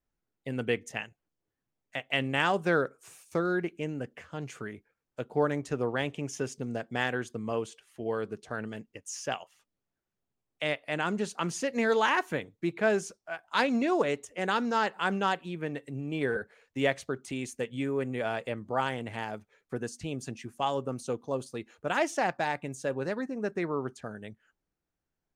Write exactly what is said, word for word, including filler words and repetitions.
in the Big Ten. And now they're third in the country, according to the ranking system that matters the most for the tournament itself. And I'm just, I'm sitting here laughing because I knew it. And I'm not, I'm not even near the expertise that you and, uh, and Brian have for this team since you followed them so closely. But I sat back and said, with everything that they were returning,